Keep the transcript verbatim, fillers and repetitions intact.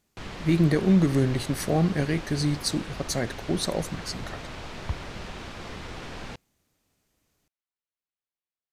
Wegen der ungewöhnlichen Form erregte sie zu ihrer Zeit große Aufmerksamkeit.